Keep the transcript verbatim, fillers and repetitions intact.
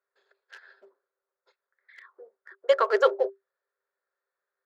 Biết có cái dụng cụ